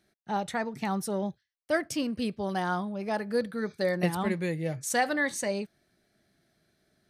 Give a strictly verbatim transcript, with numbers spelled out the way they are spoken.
uh, tribal council. thirteen people now. We got a good group there now. It's pretty big, yeah. Seven are safe.